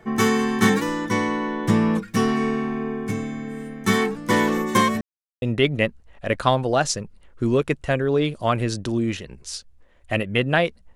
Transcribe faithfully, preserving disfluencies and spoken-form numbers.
Indignant at a convalescent who looketh tenderly on his delusions, and at midnight